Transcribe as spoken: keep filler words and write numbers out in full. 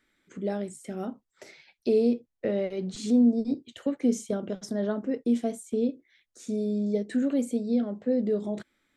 Poudlard, et cetera. Et euh, Ginny, je trouve que c'est un personnage un peu effacé, qui a toujours essayé un peu de rentrer